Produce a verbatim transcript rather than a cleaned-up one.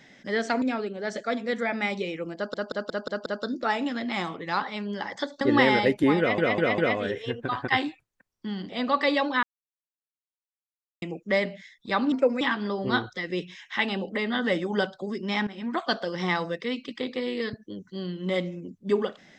người ta sống với nhau thì người ta sẽ có những cái drama gì, rồi người ta người ta, người ta, người ta, người ta tính toán như thế nào, thì đó em lại thích. Nhưng mà em thấy chiến rồi rồi rồi rồi em có cái ừ, em có cái giống anh ngày một đêm giống như chung với anh luôn á. ừ. Tại vì hai ngày một đêm nó về du lịch của Việt Nam, em rất là tự hào về cái cái cái cái, cái nền du lịch